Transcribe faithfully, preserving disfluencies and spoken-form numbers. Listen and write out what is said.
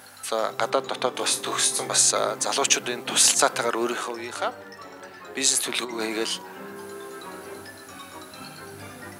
За гадаад дотоод бас төгссөн бас залуучуудын тусалцаатайгаар өөрийнхөө үеийнхаа бизнес төлөвлөгөө хийгээл